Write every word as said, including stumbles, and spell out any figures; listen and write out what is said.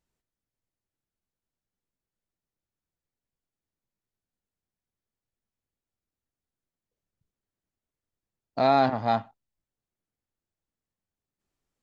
Ah, ajá.